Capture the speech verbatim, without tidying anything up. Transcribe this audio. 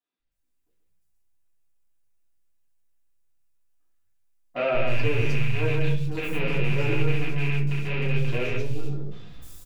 Ah, sim.